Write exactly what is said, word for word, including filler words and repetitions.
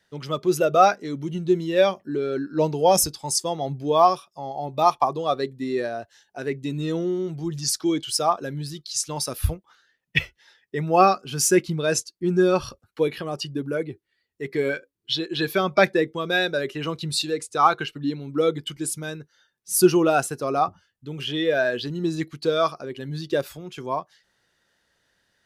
Donc, je m'impose là-bas et au bout d'une demi-heure, le, l'endroit se transforme en, boire, en, en bar pardon, avec, des, euh, avec des néons, boules disco et tout ça, la musique qui se lance à fond. Et moi, je sais qu'il me reste une heure pour écrire mon article de blog et que j'ai, j'ai fait un pacte avec moi-même, avec les gens qui me suivaient, et cetera, que je publiais mon blog toutes les semaines, ce jour-là, à cette heure-là. Donc, j'ai, euh, j'ai mis mes écouteurs avec la musique à fond, tu vois.